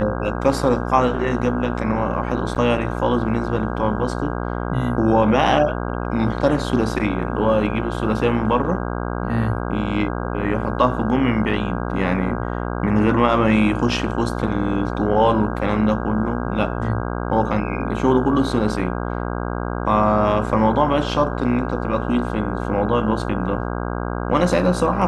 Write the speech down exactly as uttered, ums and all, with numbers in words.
كسر القاعدة ديت، جاب لك كان واحد قصير خالص بالنسبة لبتوع الباسكت. مم. هو بقى محترف ثلاثية، اللي هو يجيب الثلاثية من بره مم. ي- يحطها في الجون من بعيد يعني، من غير ما ما يخش في وسط الطوال والكلام ده كله، لا. مم. هو كان شغله كله الثلاثية. ف- فالموضوع مبقاش شرط إن أنت تبقى طويل في في موضوع الباسكت ده. وأنا ساعتها الصراحة